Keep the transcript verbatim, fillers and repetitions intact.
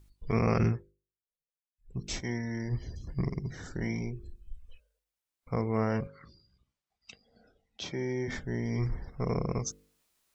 one, two, three, alright, two, three, four.